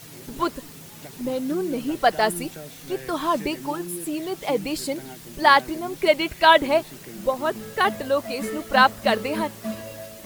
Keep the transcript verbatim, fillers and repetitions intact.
ਪੁੱਤ, ਮੈਨੂੰ ਨਹੀਂ ਪਤਾ ਸੀ ਕਿ ਤੁਹਾਡੇ ਕੋਲ ਸੀਮਿਤ ਐਡੀਸ਼ਨ ਪਲੈਟੀਨਮ ਕ੍ਰੈਡਿਟ ਕਾਰਡ ਹੈ। ਬਹੁਤ ਘੱਟ ਲੋਕ ਇਸ ਨੂੰ ਪ੍ਰਾਪਤ ਕਰਦੇ ਹਨ।